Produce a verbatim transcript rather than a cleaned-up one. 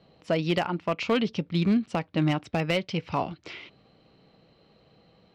sei jede Antwort schuldig geblieben, sagte Merz bei Welt T V.